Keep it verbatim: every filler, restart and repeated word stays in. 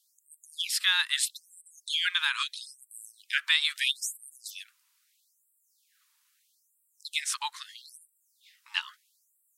Iska is you into that Oakley. I bet you bet him. Against Oakley. No.